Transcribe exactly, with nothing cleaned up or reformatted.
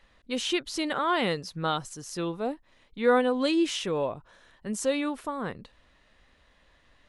Your ship's in irons, Master Silver. You're on a lee shore, and so you'll find.